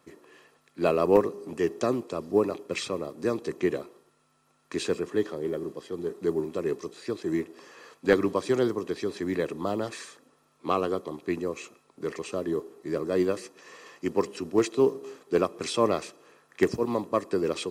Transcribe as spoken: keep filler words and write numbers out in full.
la labor de tantas buenas personas de Antequera que se reflejan en la agrupación de, de voluntarios de protección civil, de agrupaciones de protección civil hermanas, Málaga, Campiños, del Rosario y de Algaidas, y, por supuesto, de las personas que forman parte de la sociedad